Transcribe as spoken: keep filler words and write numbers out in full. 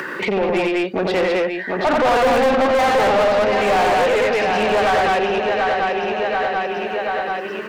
मोदी मुझे और बॉलीवुड में बहुत